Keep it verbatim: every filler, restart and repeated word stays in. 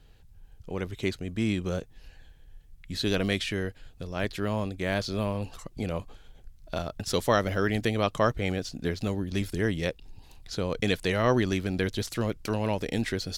or whatever the case may be, but you still got to make sure the lights are on, the gas is on, you know. Uh, and so far, I haven't heard anything about car payments. There's no relief there yet. So, and if they are relieving, they're just throwing throwing all the interest and